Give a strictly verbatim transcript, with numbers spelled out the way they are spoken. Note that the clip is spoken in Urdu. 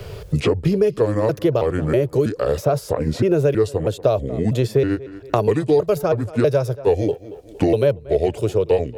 جب بھی میں کائنات کے بارے میں کوئی ایسا سائنسی نظریہ سمجھتا ہوں جسے عملی طور پر ثابت کیا جا سکتا ہو تو میں بہت خوش ہوتا ہوں۔